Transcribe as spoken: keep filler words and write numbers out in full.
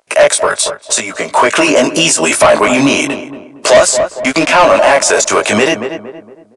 experts, so you can quickly and easily find what you need. Plus, you can count on access to a committed